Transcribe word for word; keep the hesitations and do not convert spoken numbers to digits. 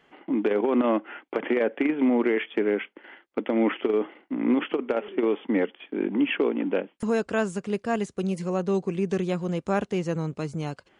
да его на патриотизму решт-решт, потому что, ну, что даст его смерть? Ничего не даст. Его якраз закликали спыніць галадоўку лідар ягонай партыі Зянон Пазняк.